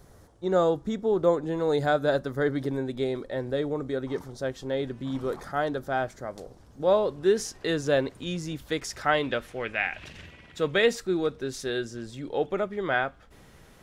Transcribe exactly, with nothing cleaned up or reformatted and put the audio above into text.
you know, people don't generally have that at the very beginning of the game, and they want to be able to get from section A to B, but kind of fast travel. Well, this is an easy fix kind of for that. So basically what this is, is you open up your map,